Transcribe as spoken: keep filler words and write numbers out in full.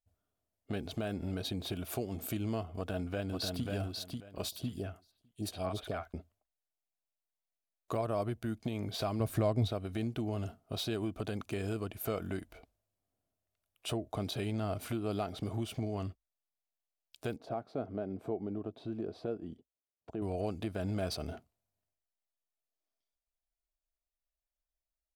mens manden med sin telefon filmer, hvordan vandet hvordan stiger, vandet stiger og stiger i straffeskakten. Godt op i bygningen samler flokken sig ved vinduerne og ser ud på den gade, hvor de før løb. To containere flyder langs med husmuren. Den taxa, manden få minutter tidligere sad i, driver rundt i vandmasserne.